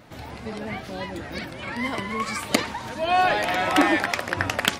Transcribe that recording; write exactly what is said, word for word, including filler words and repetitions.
No, we were just like...